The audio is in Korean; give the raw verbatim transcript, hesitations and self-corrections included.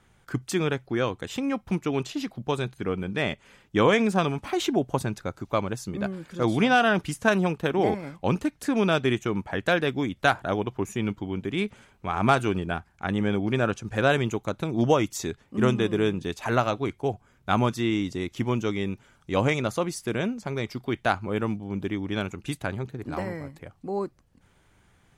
급증을 했고요. 그러니까 식료품 쪽은 칠십구 퍼센트 늘었는데 여행 산업은 팔십오 퍼센트가 급감을 했습니다. 음, 그렇죠. 그러니까 우리나라랑 비슷한 형태로 네. 언택트 문화들이 좀 발달되고 있다라고도 볼 수 있는 부분들이 뭐 아마존이나 아니면 우리나라 좀 배달의 민족 같은 우버이츠 이런 데들은 음. 이제 잘 나가고 있고 나머지 이제 기본적인 여행이나 서비스들은 상당히 죽고 있다. 뭐 이런 부분들이 우리나라랑 좀 비슷한 형태들이 나오는 네. 것 같아요. 뭐